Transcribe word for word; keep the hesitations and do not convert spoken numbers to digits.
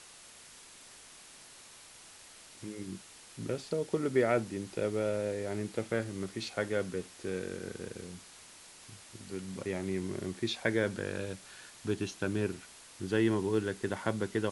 مم. بس هو كله بيعدي، انت بقى يعني انت فاهم مفيش حاجة بت بت- يعني مفيش حاجة ب... بتستمر. زي ما بقول لك كده، حبة كده